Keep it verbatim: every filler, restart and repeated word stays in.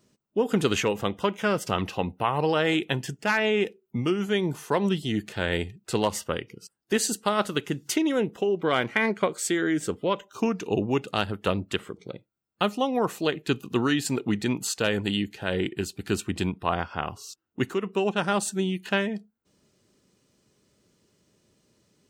Welcome to the Short Funk Podcast. I'm Tom Barbalet, and today, moving from the U K to Las Vegas. This is part of the continuing Paul Brian Hancock series of what could or would I have done differently. I've long reflected that the reason that we didn't stay in the U K is because we didn't buy a house. We could have bought a house in the U K.